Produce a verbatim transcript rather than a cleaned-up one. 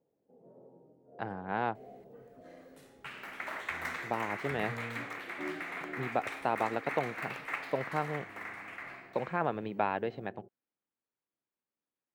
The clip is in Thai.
อา บาร์ใช่ไหม? มีบา Starbucks แล้วก็ตรงข้าง ตรงข้าง ตรงข้ามอะมันมีบาร์ด้วยใช่ไหม? ตรง